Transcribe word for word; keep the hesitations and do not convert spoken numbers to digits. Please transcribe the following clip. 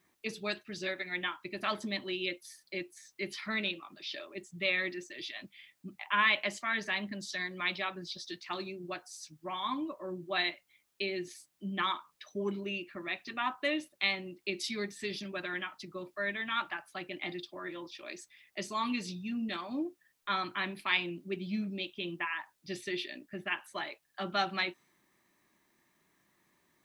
is worth preserving or not, because ultimately it's it's it's her name on the show. It's their decision. I, as far as I'm concerned, my job is just to tell you what's wrong or what is not totally correct about this, and it's your decision whether or not to go for it or not. That's like an editorial choice. As long as you know, um, I'm fine with you making that decision, because that's like above my